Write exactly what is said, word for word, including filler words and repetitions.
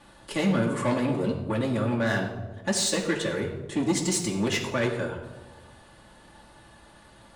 came over from England when a young man, as secretary to this distinguished Quaker.